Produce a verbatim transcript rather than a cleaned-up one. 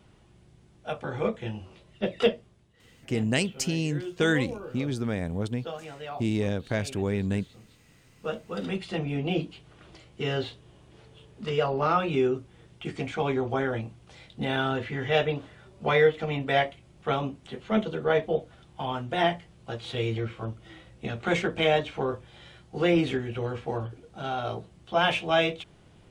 upper hook and. In nineteen thirty, he was the man, wasn't he? So, you know, he uh, passed away in nineteen. But what makes them unique is they allow you to control your wiring. Now, if you're having wires coming back from the front of the rifle on back, let's say they're from, you know, pressure pads for lasers or for uh, flashlights,